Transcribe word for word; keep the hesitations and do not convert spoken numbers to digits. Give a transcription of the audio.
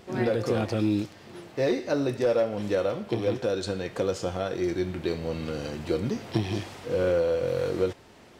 tan eyyi Allah jarama on jarama ko weltade tan e kala saaha e rendude mon jonde